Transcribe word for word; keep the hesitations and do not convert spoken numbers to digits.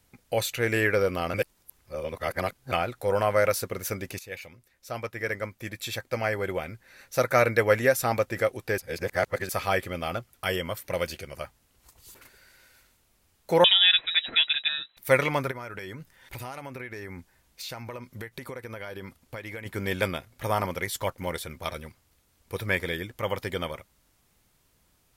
ഓസ്ട്രേലിയയുടേതെന്നാണ്. എന്നാൽ corona virus പ്രതിസന്ധിക്ക് ശേഷം സാമ്പത്തിക രംഗം തിരിച്ചു ശക്തമായി വരുവാൻ സർക്കാരിന്റെ വലിയ സാമ്പത്തിക ഉത്തേജനം സഹായിക്കുമെന്നാണ് ഐ എം എഫ് പ്രവചിക്കുന്നത്. ഫെഡറൽ മന്ത്രിമാരുടെയും പ്രധാനമന്ത്രിയുടെയും ശമ്പളം വെട്ടിക്കുറയ്ക്കുന്ന കാര്യം പരിഗണിക്കുന്നില്ലെന്ന് പ്രധാനമന്ത്രി സ്കോട്ട് മോറിസൺ പറഞ്ഞു. പൊതുമേഖലയിൽ പ്രവർത്തിക്കുന്നവർ